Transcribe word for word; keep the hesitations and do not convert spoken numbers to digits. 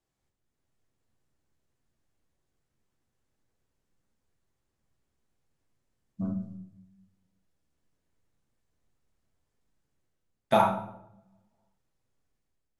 Tá.